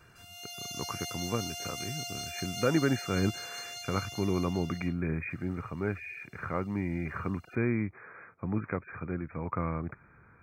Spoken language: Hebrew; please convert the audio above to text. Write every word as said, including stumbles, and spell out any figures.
לא כזה כמובן לצערי, של דני בן ישראל, שהלך אתמול לעולמו בגיל שבעים וחמש, אחד מחלוצי המוזיקה הפסיכדלית והרוק המתקדם.